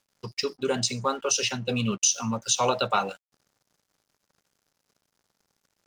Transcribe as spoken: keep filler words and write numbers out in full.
xup-xup durant cinquanta o seixanta minuts amb la cassola tapada.